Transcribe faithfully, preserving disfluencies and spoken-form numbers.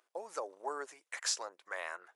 O thou worthy, excellent man!